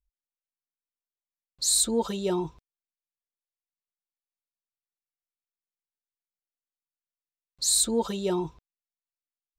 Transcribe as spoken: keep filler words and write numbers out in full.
souriant, souriant.